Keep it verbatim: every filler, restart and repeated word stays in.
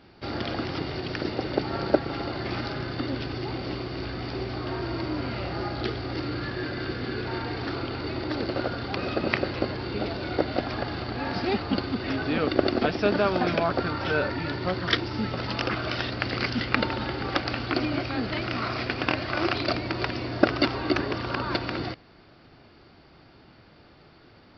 You do. I said that when we walked into the park.